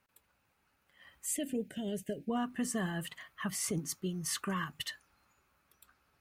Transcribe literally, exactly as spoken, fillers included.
Several cars that were preserved have since been scrapped.